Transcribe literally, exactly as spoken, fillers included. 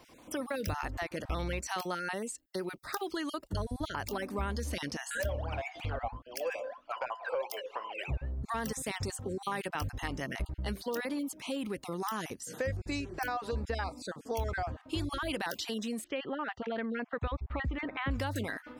A robot that could only tell lies, it would probably look a lot like Ron DeSantis. I don't want to hear a whit about COVID from you. Ron DeSantis lied about the pandemic, and Floridians paid with their lives. fifty thousand deaths in Florida. He lied about changing state law to let him run for both president and governor.